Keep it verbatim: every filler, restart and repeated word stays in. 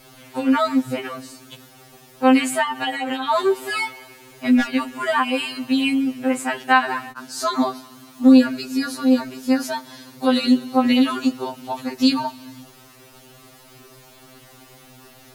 un ónceros. Con esa palabra once en mayúscula ahí bien resaltada. Somos muy ambiciosos y ambiciosas con el, con el único objetivo